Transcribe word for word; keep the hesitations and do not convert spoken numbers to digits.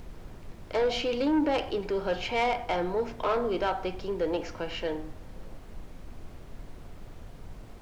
And she leaned back into her chair and moved on without taking the next question.